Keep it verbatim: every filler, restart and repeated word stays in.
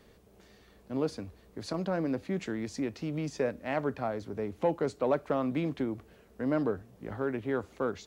And listen, if sometime in the future you see a T V set advertised with a focused electron beam tube, remember, you heard it here first.